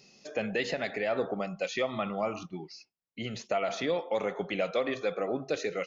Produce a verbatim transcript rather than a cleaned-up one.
tendeixen a crear documentació amb manuals d'ús, instal·lació o recopilatoris de preguntes i respostes.